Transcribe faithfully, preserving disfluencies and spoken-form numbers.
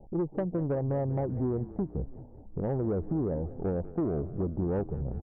It is something that a man might do in secret, that only a hero or a fool would do openly.